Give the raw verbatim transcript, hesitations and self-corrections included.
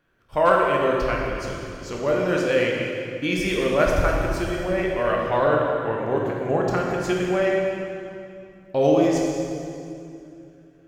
Hard and or time consuming. So whether there's a easy or less time consuming way, or a hard or more, more time consuming way, always